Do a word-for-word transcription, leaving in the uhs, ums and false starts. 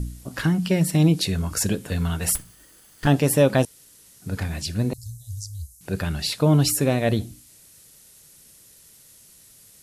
関係性に注目するというものです。関係性を改善、部下が自分で考え始め、部下の思考の質が上がり、